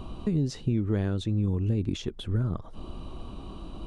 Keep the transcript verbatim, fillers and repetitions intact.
Why is he rousing your ladyship's wrath?